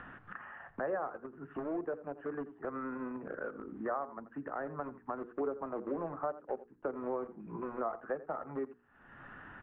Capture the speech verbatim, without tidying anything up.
Naja, also es ist so, dass natürlich, ähm, äh, ja, man zieht ein, man, man ist froh, dass man eine Wohnung hat, ob es dann nur eine Adresse angibt.